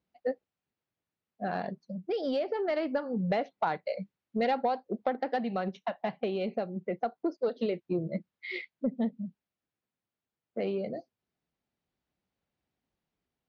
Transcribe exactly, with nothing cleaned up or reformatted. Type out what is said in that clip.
अच्छा, नहीं ये सब मेरा एकदम बेस्ट पार्ट है। मेरा बहुत ऊपर तक का दिमाग जाता है ये सब से, सब कुछ सोच लेती हूँ मैं। सही है ना?